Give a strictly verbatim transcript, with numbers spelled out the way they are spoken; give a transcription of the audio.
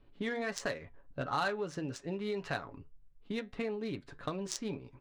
Hearing I say that I was in this Indian town, he obtained leave to come and see me,